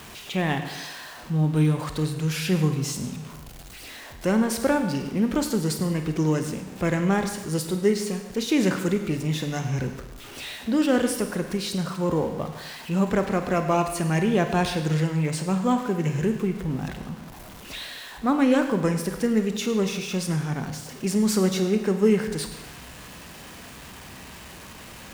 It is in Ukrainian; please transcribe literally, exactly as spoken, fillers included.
Ча, мов би його хтось душив у вісні. Та насправді він просто заснув на підлозі, перемерз, застудився та ще й захворів пізніше на грип. Дуже аристократична хвороба. Його прапрапрабабця Марія, перша дружина Йосифа Главка, від грипу й померла. Мама Якоба інстинктивно відчула, що щось не гаразд, і змусила чоловіка виїхати з